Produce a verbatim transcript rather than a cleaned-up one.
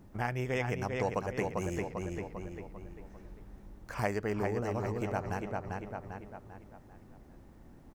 แม่นี่ก็ยังเห็นทำตัวปกติดีใครจะไปรู้อะไรว่าเขาคิดแบบนั้น